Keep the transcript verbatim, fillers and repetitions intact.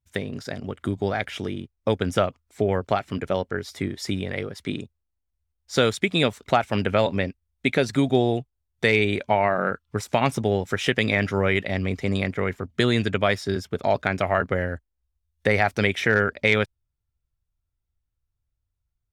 things and what Google actually opens up for platform developers to see in A O S P. So speaking of platform development, because Google, they are responsible for shipping Android and maintaining Android for billions of devices with all kinds of hardware, they have to make sure A O S